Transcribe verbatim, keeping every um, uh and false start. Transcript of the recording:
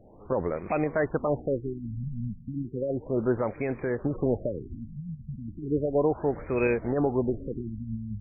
problem. Pamiętajcie Państwo, że transport był zamknięty, nic się nie stało. Dużego ruchu, który nie mógł być